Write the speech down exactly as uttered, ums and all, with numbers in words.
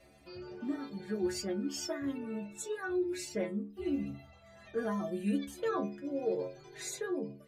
梦入神山交神域，老鱼跳波受